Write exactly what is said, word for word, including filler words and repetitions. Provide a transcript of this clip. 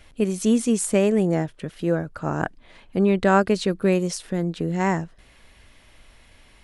It is easy sailing after a few are caught, and your dog is your greatest friend you have.